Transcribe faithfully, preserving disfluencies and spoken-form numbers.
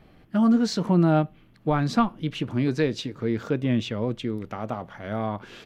然后那个时候呢，晚上一批朋友在一起可以喝点小酒打打牌啊，